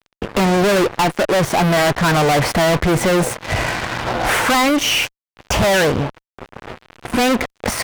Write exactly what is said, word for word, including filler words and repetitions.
in really effortless Americana lifestyle pieces. French terry. Think